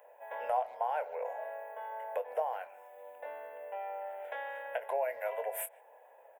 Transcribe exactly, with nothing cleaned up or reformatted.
Not my will, but thine. And going a little